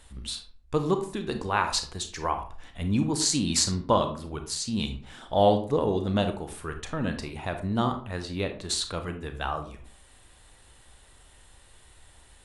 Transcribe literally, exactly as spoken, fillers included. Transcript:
But look through the glass at this drop, and you will see some bugs worth seeing, although the medical fraternity have not as yet discovered the value.